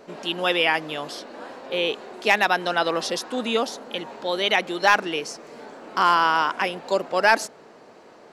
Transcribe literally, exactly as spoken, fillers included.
veintinueve años eh, que han abandonado los estudios, el poder ayudarles a, a incorporarse